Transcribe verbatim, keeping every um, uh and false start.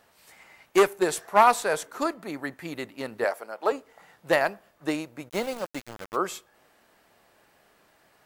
If this process could be repeated indefinitely, then the beginning of the universe